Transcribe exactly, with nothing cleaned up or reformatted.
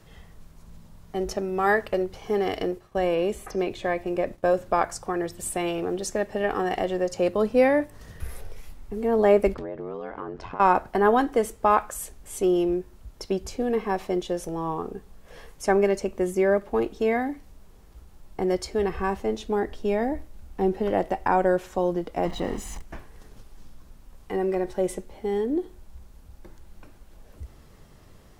And to mark and pin it in place to make sure I can get both box corners the same, I'm just going to put it on the edge of the table here. I'm going to lay the grid ruler on top, and I want this box seam to be two and a half inches long. So I'm going to take the zero point here and the two and a half inch mark here and put it at the outer folded edges. And I'm going to place a pin.